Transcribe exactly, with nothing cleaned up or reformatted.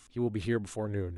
He will be here before noon.